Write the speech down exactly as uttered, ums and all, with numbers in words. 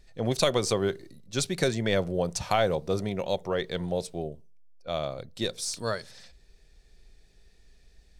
and we've talked about this over, just because you may have one title doesn't mean you operate in multiple uh, gifts. Right.